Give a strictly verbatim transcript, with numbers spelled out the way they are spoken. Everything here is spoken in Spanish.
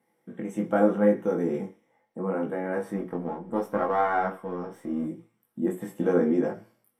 el principal reto de, de bueno, tener así como dos trabajos y, y este estilo de vida.